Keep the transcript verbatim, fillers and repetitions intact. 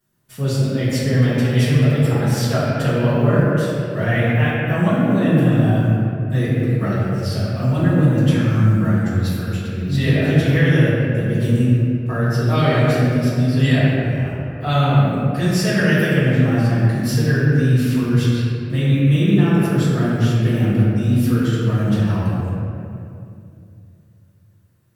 wasn't the experimentation, but they kind of stuck to what worked, right? I, I wonder when uh, I brought all this up. I wonder when the term grunge was first used. Yeah. Could you hear the, the beginning parts of oh, grunge yeah. in this music? Yeah. Yeah. Um, consider, I think I mentioned last time, consider the first, maybe maybe not the first grunge band, but the first grunge album.